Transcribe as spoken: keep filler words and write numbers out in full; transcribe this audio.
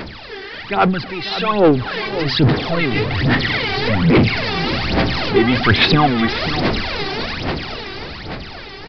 God must be so disappointed. Maybe for some reason.